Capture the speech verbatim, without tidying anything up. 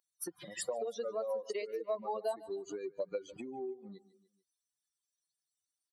что же двадцать третьего года? Уже по дождю.